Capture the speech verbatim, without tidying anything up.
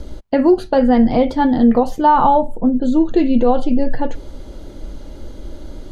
Er wuchs bei seinen Eltern in Goslar auf und besuchte die dortige katholische